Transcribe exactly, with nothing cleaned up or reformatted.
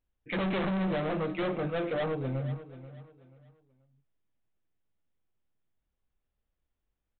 Creo que vamos ganando, quiero pensar que vamos ganando.